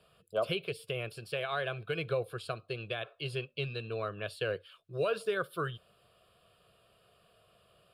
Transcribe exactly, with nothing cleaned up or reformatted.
yep. take a stance and say, all right, I'm going to go for something that isn't in the norm necessarily. Was there for